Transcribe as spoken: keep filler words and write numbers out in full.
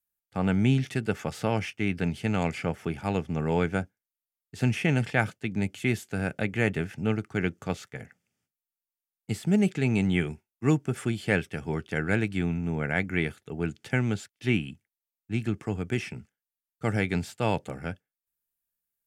Tá na mílte de fasáistí den chinál seo faoi halamh na róimhe, is an sin a chleachtaigh na Críostathe a greideamh nuair a cuireadh coscair. Is minic ling inniu, grúpa faoi cheilte thuirt ar religiún nó ar eagraíocht a bhfuil termas clí, legal prohibition, curthaigh an stát ortha,